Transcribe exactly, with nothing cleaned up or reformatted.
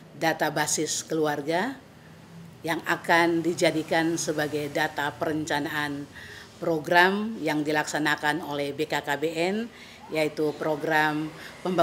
data basis keluarga yang akan dijadikan sebagai data perencanaan program yang dilaksanakan oleh B K K B N, yaitu program pembangunan